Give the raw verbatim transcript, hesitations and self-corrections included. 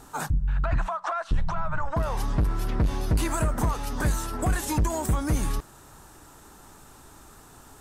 Like if I crash, you grabbing the wheels. Keep it a buck, bitch. What is you doing for me?